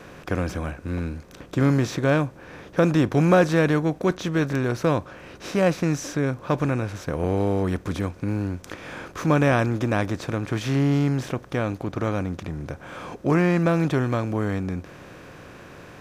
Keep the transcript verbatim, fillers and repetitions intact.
결혼생활. 음. 김은미 씨가요. 현디 봄맞이하려고 꽃집에 들려서 히아신스 화분 하나 샀어요. 오 예쁘죠. 음. 품 안에 안긴 아기처럼 조심스럽게 안고 돌아가는 길입니다. 올망졸망 모여있는